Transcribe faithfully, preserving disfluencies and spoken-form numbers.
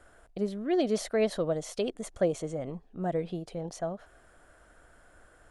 "It is really disgraceful what a state this place is in," muttered he to himself.